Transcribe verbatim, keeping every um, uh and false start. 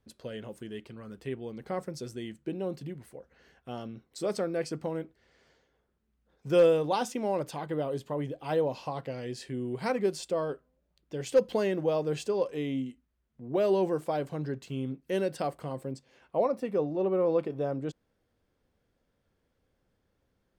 play, and hopefully they can run the table in the conference as they've been known to do before. Um, so that's our next opponent. The last team I want to talk about is probably the Iowa Hawkeyes, who had a good start. They're still playing well. They're still a well over five hundred team in a tough conference. I want to take a little bit of a look at them. Just